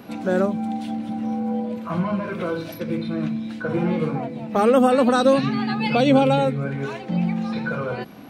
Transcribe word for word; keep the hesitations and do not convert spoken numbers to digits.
ले लो अम्मा मेरे प्रोजेक्ट के बीच में कभी नहीं बोलूंगी। फाड़ लो फाड़ लो फड़ा दो भाई फाड़ा।